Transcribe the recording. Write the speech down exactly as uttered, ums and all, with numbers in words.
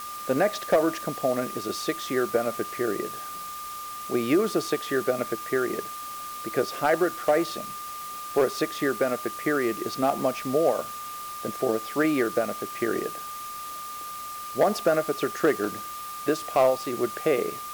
The next coverage component is a six-year benefit period. We use a six-year benefit period because hybrid pricing for a six-year benefit period is not much more than for a three-year benefit period. Once benefits are triggered, this policy would pay